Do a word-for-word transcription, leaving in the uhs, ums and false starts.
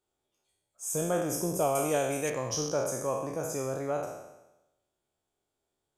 Zenbait hizkuntza baliabide kontsultatzeko aplikazio berri bat.